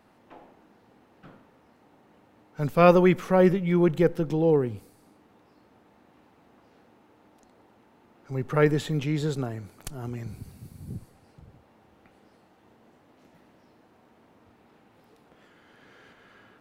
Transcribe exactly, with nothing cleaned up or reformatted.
And Father, we pray that you would get the glory. And we pray this in Jesus' name. Amen.